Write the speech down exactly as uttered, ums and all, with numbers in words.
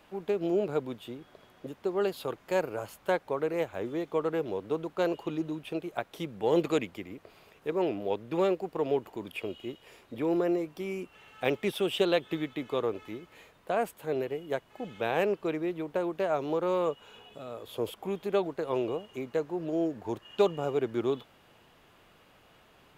गोटे मु भावुची जितेबाला सरकार रास्ता कड़े हाईवे कड़े मद दुकान खोली दौरान आखि बंद करी एवं मदुआ को प्रमोट करुँच जो मैंने कि एंटी सोशल एक्टिविटी करती ता स्थान रे याकू बैन करेंगे जोटा गोटे आमर संस्कृतिर गोटे अंग यहाँ को मु घोरतोर भाव विरोध